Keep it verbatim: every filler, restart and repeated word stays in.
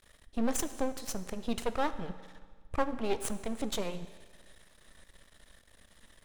He must have thought of something he'd forgotten. Probably it's something for Jane.